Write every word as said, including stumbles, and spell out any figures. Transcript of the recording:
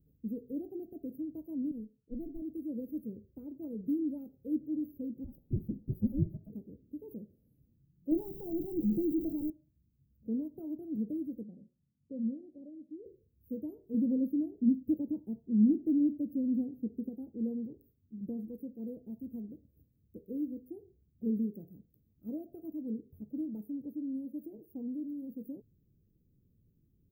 যে এরকম একটা পেছন টাকা মেয়ে ওদের বাড়িতে যে রেখেছে, তারপরে দিন রাত এই পুরুষ সেই পুরুষ থাকে। ঠিক আছে, কোনো একটা অঘটন ঘটেই যেতে পারে, কোনো একটা অঘটন ঘটেই যেতে পারে। তো মেন কারণ কি, সেটা ওই যে বলেছিলাম, মিথ্যে কথা এক মুহূর্তে মুহূর্তে চেঞ্জ হয়, সত্যি কথা উলঙ্গ দশ বছর পরেও একই থাকবে। তো এই হচ্ছে গোল্ডির কথা। আরও একটা কথা বলি, ঠাকুরের বাসন কোসন নিয়ে এসেছে, সঙ্গে নিয়ে এসেছে